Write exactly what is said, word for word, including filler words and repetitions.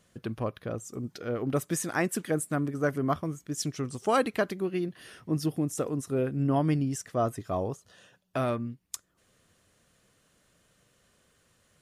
mit dem Podcast. Und äh, um das bisschen einzugrenzen, haben wir gesagt, wir machen uns ein bisschen schon so vorher die Kategorien und suchen uns da unsere Nominees quasi raus. Ähm,